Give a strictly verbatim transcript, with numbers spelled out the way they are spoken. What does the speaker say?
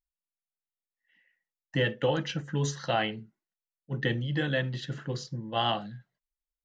Der deutsche Fluss Rhein und der niederländische Fluss Waal